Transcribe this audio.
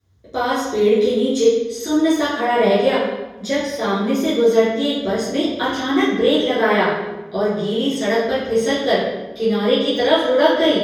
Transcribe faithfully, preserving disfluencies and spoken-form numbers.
पास पेड़ के नीचे सुन्न सा खड़ा रह गया जब सामने से गुजरती एक बस ने अचानक ब्रेक लगाया और गीली सड़क पर फिसलकर किनारे की तरफ लुढ़क गई।